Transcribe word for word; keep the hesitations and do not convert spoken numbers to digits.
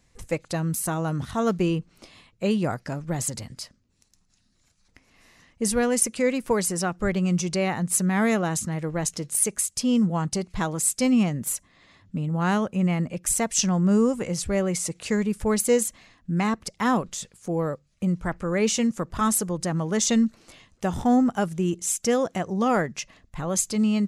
The victim, Salam Halabi, a Yarka resident. Israeli security forces operating in Judea and Samaria last night arrested sixteen wanted Palestinians. Meanwhile, in an exceptional move, Israeli security forces mapped out for in preparation for possible demolition the home of the still-at-large Palestinian